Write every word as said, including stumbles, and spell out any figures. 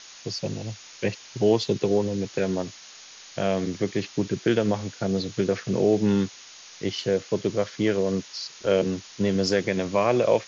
Das ist ja 'ne recht große Drohne, mit der man, ähm, wirklich gute Bilder machen kann, also Bilder von oben. Ich, äh, fotografiere und, ähm, nehme sehr gerne Wale auf.